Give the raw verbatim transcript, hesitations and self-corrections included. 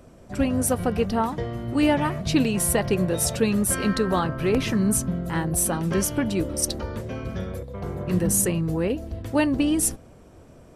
Strings of a guitar, we are actually setting the strings into vibrations and sound is produced. In the same way, when bees